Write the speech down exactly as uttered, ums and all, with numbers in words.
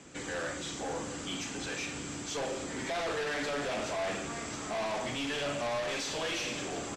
variance for each position. So we've got our bearings identified. Uh, we need an uh, installation tool.